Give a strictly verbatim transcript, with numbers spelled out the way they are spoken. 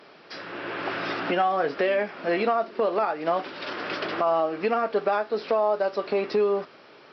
You know, it's there. You don't have to put a lot, you know. Uh, if you don't have tobacco straw, that's okay too.